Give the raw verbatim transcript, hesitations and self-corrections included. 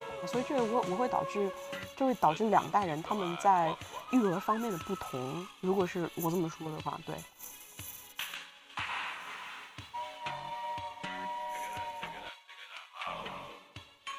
所以这个我我会导致，这会导致两代人他们在育儿方面的不同。如果是我这么说的话，对。